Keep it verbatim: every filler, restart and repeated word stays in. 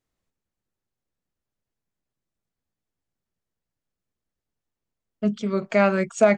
Equivocado, exacto.